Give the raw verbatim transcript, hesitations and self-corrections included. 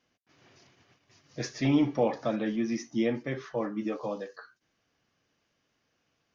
A streaming portal uses the M P E G four video codec.